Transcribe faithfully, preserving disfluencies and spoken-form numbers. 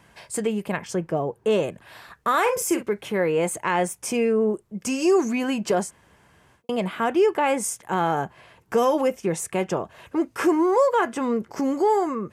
so that you can actually go in. I'm super curious as to, do you really just, and how do you guys uh, go with your schedule? 그럼 근무가 좀 궁금,